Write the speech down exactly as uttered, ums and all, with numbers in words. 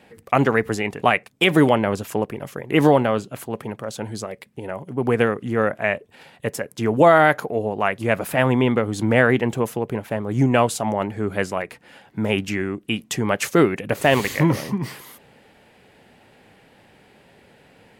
underrepresented. Like, everyone knows a Filipino friend. Everyone knows a Filipino person who's like, you know, whether you're at, it's at your work or like you have a family member who's married into a Filipino family, you know someone who has like made you eat too much food at a family gathering.